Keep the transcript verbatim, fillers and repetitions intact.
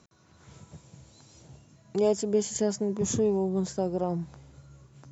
я тебе сейчас напишу его в инстаграм